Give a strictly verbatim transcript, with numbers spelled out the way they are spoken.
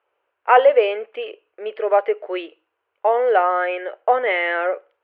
Alle venti mi trovate qui, online, on air.